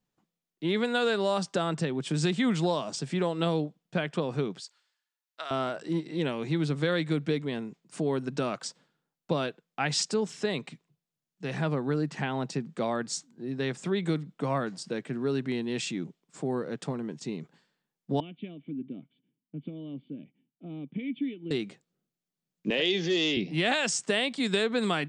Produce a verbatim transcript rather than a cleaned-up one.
even though they lost Dante, which was a huge loss. If you don't know Pac twelve hoops, uh, you, you know, he was a very good big man for the Ducks, but I still think they have a really talented guards. They have three good guards that could really be an issue for a tournament team. Watch out for the Ducks. That's all I'll say. Uh, Patriot League. Navy. Yes, thank you. They've been my